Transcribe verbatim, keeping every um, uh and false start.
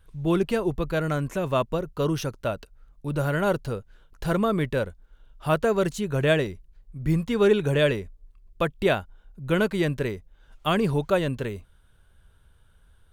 बोलक्या उपकरणांचा वापर करू शकतात, उदाहरणार्थ थर्मामीटर, हातावरची घड्याळे, भिंतीवरील घड्याळे, पट्ट्या, गणकयंत्रे आणि होकायंत्रे.